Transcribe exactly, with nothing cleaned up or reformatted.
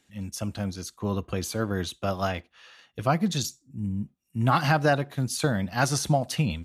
and sometimes it's cool to play servers, but like if I could just n- not have that a concern as a small team,